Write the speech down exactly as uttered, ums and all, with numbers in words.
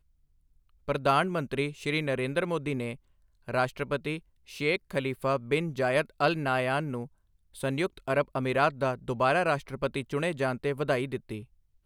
ਪ੍ਰਧਾਨ ਮੰਤਰੀ, ਸ਼੍ਰੀ ਨਰੇਂਦਰ ਮੋਦੀ ਨੇ ਰਾਸ਼ਟਰਪਤੀ ਸ਼ੇਖ਼ ਖ਼ਲੀਫ਼ਾ ਬਿਨ ਜਾਯਦ ਅਲ ਨਾਹਯਾਨ ਨੂੰ ਸੰਯੁਕਤ ਅਰਬ ਅਮੀਰਾਤ ਦਾ ਦੁਬਾਰਾ ਰਾਸ਼ਟਰਪਤੀ ਚੁਣੇ ਜਾਣ ਤੇ ਵਧਾਈ ਦਿੱਤੀ।